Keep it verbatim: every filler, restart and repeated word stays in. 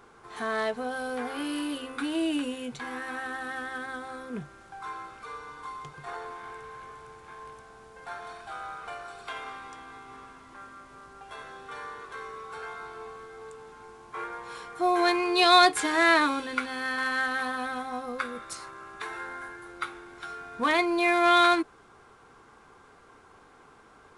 I will lay me down. When you're down and out, when you're on